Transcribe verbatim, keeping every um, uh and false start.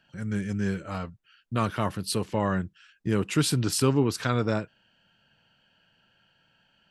in the in the uh, non-conference so far, and you know Tristan da Silva was kind of that